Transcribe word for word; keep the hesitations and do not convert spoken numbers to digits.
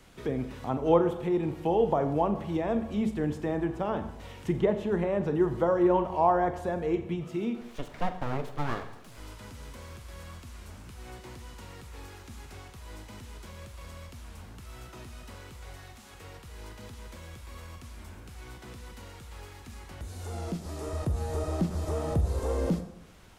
on orders paid in full by one P M Eastern Standard Time. To get your hands on your very own R X M eight B T, just click the links below.